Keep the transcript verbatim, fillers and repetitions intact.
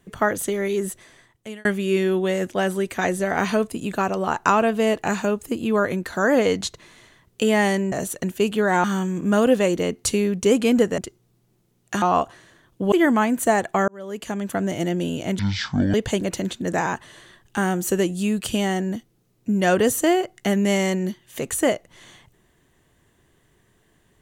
part series interview with Leslie Kaiser. I hope that you got a lot out of it. I hope that you are encouraged and and figure out um, motivated to dig into that. How what your mindset are really coming from the enemy, and just really paying attention to that, um, so that you can notice it and then fix it.